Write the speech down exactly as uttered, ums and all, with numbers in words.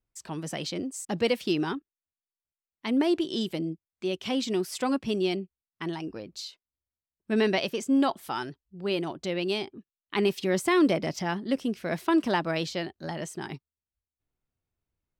conversations, a bit of humour, and maybe even the occasional strong opinion and language. Remember, if it's not fun, we're not doing it. And if you're a sound editor looking for a fun collaboration, let us know.